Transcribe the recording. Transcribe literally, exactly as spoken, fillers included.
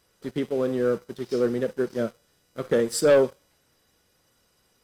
Do people in your particular meetup group? Yeah. Okay, so